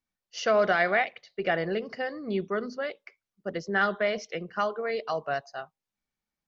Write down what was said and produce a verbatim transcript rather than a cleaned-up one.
Shaw Direct began in Lincoln, New Brunswick, but is now based in Calgary, Alberta.